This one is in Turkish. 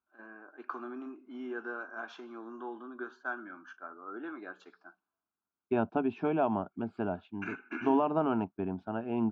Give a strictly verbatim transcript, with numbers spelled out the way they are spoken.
e, ekonominin iyi ya da her şeyin yolunda olduğunu göstermiyormuş galiba. Öyle mi gerçekten? Ya tabii şöyle ama mesela şimdi dolardan örnek vereyim sana en